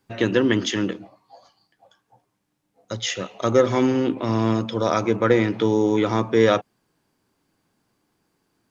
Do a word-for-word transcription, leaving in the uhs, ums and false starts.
के अंदर मेंशन्ड है। अच्छा, अगर हम थोड़ा आगे बढ़े तो यहाँ पे आप